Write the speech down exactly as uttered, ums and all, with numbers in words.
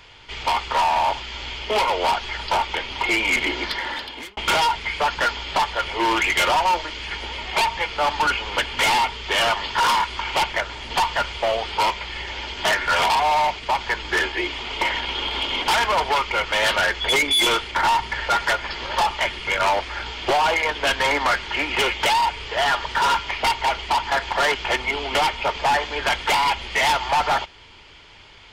Fuck off. Wanna watch fucking T V. You cocksucking fucking whores, you got all these fucking numbers in the goddamn cocksucking fucking phone book, and they're all fucking busy. I'm a working man, I pay your cocksucking fucking bill. Why in the name of Jesus goddamn cocksucking fucking Christ can you not supply me the goddamn mother